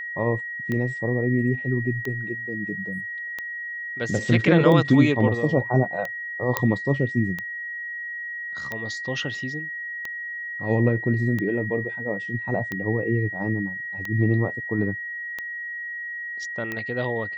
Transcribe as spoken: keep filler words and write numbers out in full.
اه، في ناس اتفرجوا عليه بيقولوا ليه حلو جدا جدا جدا. بس بس الفكرة المشكله ان ان هو هو طويل طويل خمستاشر برضه. حلقه. اه، خمستاشر سيزون. خمستاشر سيزون. اه والله، كل سيزون بيقول لك برضه حاجه و20 حلقه، في اللي هو ايه يا جدعان، انا هجيب منين وقت كل ده؟ استنى كده، هو